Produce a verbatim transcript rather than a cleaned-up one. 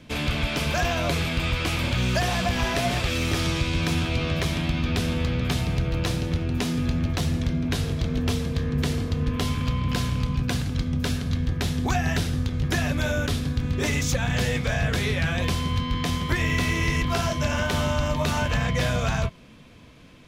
Shining very high.